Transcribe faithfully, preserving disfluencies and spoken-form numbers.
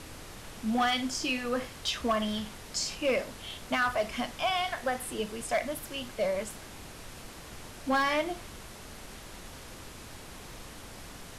one to twenty-two. Now if I come in, let's see, if we start this week, there's one,